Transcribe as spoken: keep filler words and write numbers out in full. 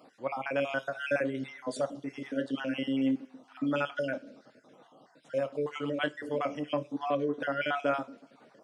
وعلى آله وصحبه أجمعين. أما بعد، فيقول المؤلف رحمه الله تعالى: